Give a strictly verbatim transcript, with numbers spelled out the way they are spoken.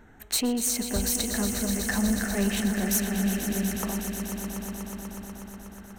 Chi is supposed to come from the common creation verse of God.